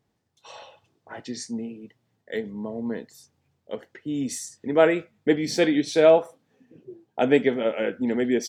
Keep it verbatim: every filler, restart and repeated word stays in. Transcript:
I just need a moment of peace. Anybody? Maybe you said it yourself. I think of, a, a, you know, maybe a